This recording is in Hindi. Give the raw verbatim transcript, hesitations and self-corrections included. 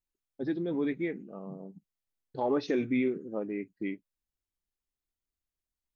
अच्छा, तुमने वो देखी है, थॉमस शेल्बी वाली एक थी।